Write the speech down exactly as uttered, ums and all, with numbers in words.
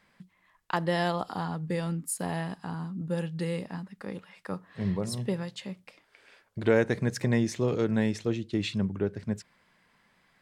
Adele a Beyoncé a Birdie a takových jako Výborně. Zpěvaček. Kdo je technicky nejslo, nejsložitější, nebo kdo je technicky